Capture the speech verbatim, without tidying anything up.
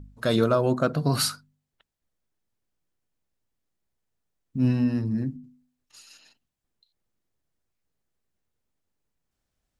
Cayó la boca a todos. Ujú.